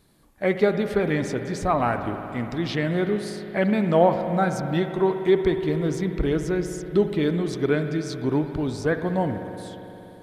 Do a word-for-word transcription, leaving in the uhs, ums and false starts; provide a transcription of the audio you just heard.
é que a diferença de salário entre gêneros é menor nas micro e pequenas empresas do que nos grandes grupos econômicos.